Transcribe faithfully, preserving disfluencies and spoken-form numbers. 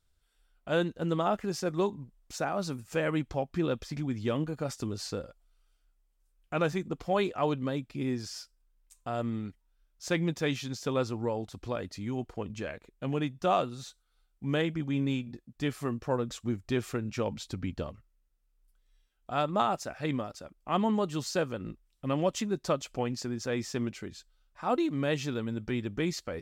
And and the marketer said, look, sours are very popular, particularly with younger customers, sir. And I think the point I would make is um, segmentation still has a role to play, to your point, Jack. And when it does, maybe we need different products with different jobs to be done. Uh, Marta, hey Marta, I'm on module seven and I'm watching the touch points and its asymmetries. How do you measure them in the B two B space?